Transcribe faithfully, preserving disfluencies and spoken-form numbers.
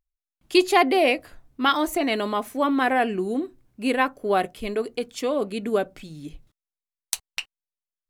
Kich adek ma oseneno mafua maralum gi rakwar kendo e choo gidwa pie.